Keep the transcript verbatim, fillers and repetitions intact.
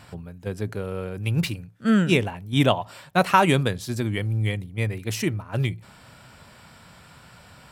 我们的这个宁嫔叶澜依了、哦嗯、那她原本是这个圆明园里面的一个驯马女。